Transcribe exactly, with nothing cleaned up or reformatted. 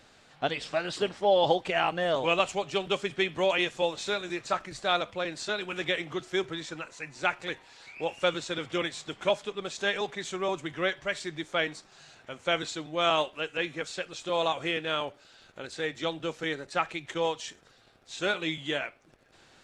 And it's Featherstone four, Hull K R nil. Well, that's what John Duffy's been brought here for. Certainly the attacking style of play, and certainly when they're getting good field position, that's exactly what Featherstone have done. It's they've coughed up the mistake, Hull Kissel Roads, with great pressing defence. And Featherstone, well, they, they have set the stall out here now. And I say John Duffy, an attacking coach, certainly, yeah,